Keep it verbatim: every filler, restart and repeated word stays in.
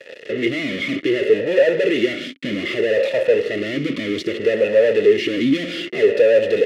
البناء وحرقها في البيئة البرية، كما حظرت حفر الخنادق أو استخدام المواد الغشائية أو تواجد